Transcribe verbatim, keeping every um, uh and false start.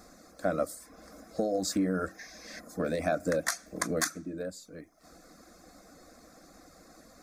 kind of holes here where they have the, where you can do this. So